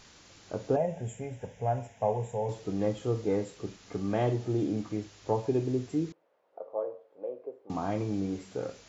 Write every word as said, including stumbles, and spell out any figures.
A plan to switch the plant's power source to natural gas could dramatically increase profitability, according to Jamaica's mining minister.